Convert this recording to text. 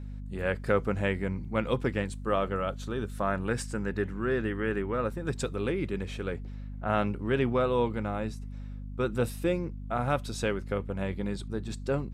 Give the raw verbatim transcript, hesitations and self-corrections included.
Yeah, Copenhagen went up against Braga, actually, the finalists, and they did really, really well. I think they took the lead initially and really well organised. But the thing I have to say with Copenhagen is they just don't